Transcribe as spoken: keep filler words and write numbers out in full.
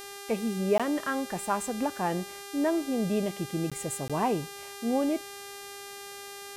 Kahihiyan ang kasasadlakan ng hindi nakikinig sa saway. Ngunit